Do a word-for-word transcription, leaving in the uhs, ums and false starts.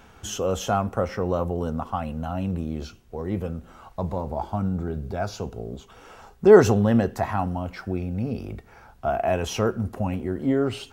A sound pressure level in the high nineties or even above one hundred decibels, there's a limit to how much we need. Uh, at a certain point, your ears